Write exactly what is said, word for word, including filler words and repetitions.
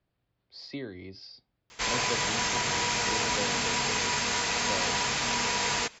series. Most of these